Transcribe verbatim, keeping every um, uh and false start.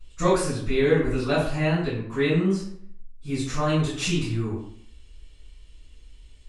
strokes his beard with his left hand and grins. He's trying to cheat you.